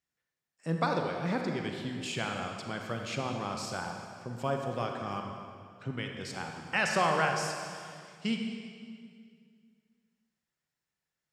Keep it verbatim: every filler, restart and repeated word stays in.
And by the way, I have to give a huge shout out to my friend Sean Ross Sapp from Fightful dot com who made this happen. S R S. He